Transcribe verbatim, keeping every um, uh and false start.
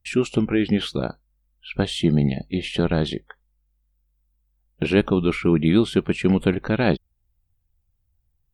С чувством произнесла: «Спаси меня, еще разик». Жека в душе удивился, почему только разик.